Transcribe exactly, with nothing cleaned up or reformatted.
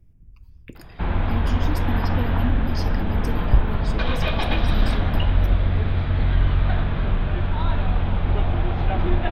Els ous estan esperant un aixecament general dels joves costers del sud.